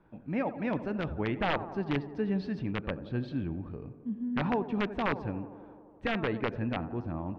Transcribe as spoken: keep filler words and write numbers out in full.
没有没有真的回到这件这件事情的本身是如何，嗯、然后就会造成这样的一个成长过程中，